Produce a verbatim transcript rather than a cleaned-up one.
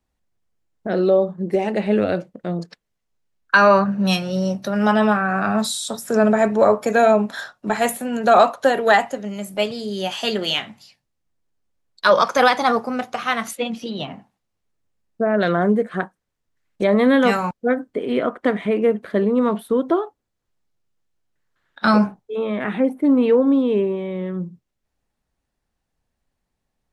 الله، دي حاجة حلوة أوي. اه. اه يعني طول ما انا مع الشخص اللي انا بحبه او كده، بحس ان ده اكتر وقت بالنسبة لي حلو يعني، او اكتر وقت انا بكون مرتاحة نفسيا فيه يعني. فعلا عندك حق. يعني أنا لو اه. فكرت ايه أكتر حاجة بتخليني مبسوطة، اه. يعني أحس إن يومي